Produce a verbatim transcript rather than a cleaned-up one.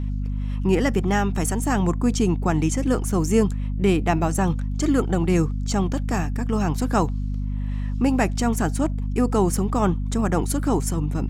Nghĩa là Việt Nam phải sẵn sàng một quy trình quản lý chất lượng sầu riêng để đảm bảo rằng chất lượng đồng đều trong tất cả các lô hàng xuất khẩu. Minh bạch trong sản xuất, yêu cầu sống còn cho hoạt động xuất khẩu sản phẩm